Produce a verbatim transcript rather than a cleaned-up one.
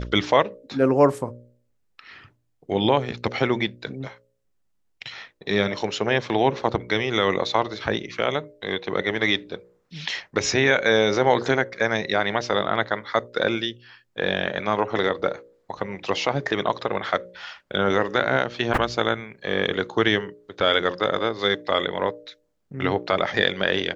بالفرد؟ للغرفة. والله طب حلو جدا ده. يعني خمسمية في الغرفة، طب جميل لو الأسعار دي حقيقي فعلا، آه، تبقى جميلة جدا. بس هي آه، زي ما قلت لك، أنا يعني مثلا أنا كان حد قال لي آه، إن أنا أروح الغردقة، وكان مترشحت لي من أكتر من حد. الغردقة فيها مثلا آه، الأكواريوم بتاع الغردقة ده زي بتاع الإمارات، اللي هو مم. بتاع الأحياء المائية.